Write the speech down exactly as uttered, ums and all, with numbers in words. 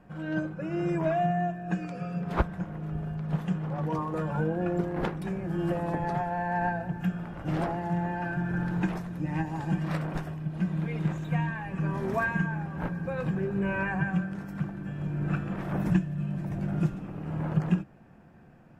Be with me. I wanna hold you now, now, now. Sweet skies are wild above me now.